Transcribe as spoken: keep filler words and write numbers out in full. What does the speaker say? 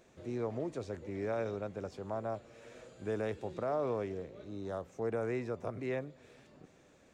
Ha tenido muchas actividades durante la semana de la Expo Prado y, y afuera de ella también.